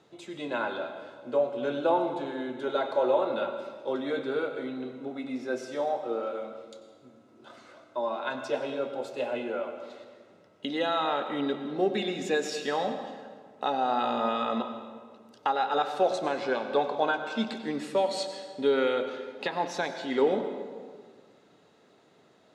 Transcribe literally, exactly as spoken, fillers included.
Donc le long du, de la colonne, au lieu d'une mobilisation euh, antérieure-postérieure. Il y a une mobilisation euh, à, la, à la force majeure. Donc on applique une force de quarante-cinq kilos